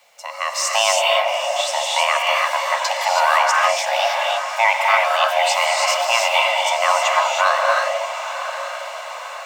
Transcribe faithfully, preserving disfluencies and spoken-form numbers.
To have stand damage, that they have to have a particularized injury. Very commonly, if you're saying this candidate is ineligible to run,